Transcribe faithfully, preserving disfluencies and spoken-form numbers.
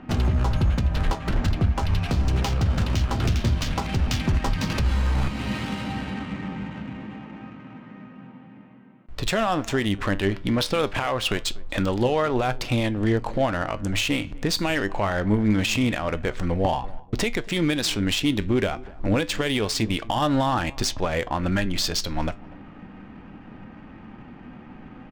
To turn on the three D printer, you must throw the power switch in the lower left-hand rear corner of the machine. This might require moving the machine out a bit from the wall. It will take a few minutes for the machine to boot up, and when it's ready you'll see the online display on the menu system on the